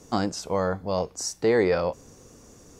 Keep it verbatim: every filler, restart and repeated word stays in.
Or, well, stereo.